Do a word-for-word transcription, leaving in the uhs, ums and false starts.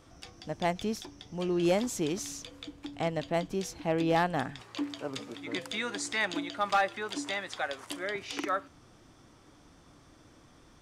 Nepenthes muluyensis, and Nepenthes harryana. You can feel the stem. When you come by, feel the stem. It's got a very sharp